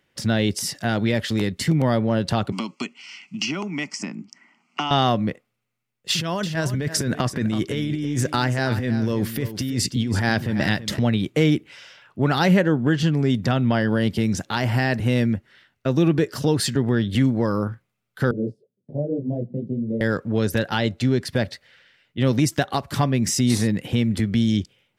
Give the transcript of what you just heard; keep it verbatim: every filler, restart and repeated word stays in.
tonight. Uh, we actually had two more I want to talk about, but Joe Mixon. Um, Sean has Sean Mixon has up in the eighties. I have him low fifties. You have him at twenty-eight. When I had originally done my rankings, I had him a little bit closer to where you were, Curtis. Part of my thinking there was that I do expect, you know, at least the upcoming season, him to be